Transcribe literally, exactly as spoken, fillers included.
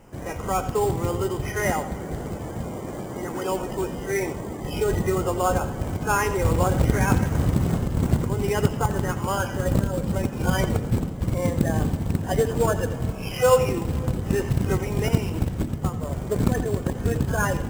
that crossed over a little trail, and it went over to a stream. It showed that there was a lot of time there, a lot of traffic. On the other side of that marsh right now, it's right behind me. And uh, I just wanted to show you this, the remains of a, looks like it was a good-sized